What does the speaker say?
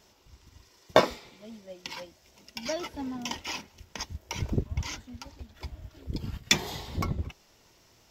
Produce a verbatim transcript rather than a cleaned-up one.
Vem, vem, vem. Vem, sama.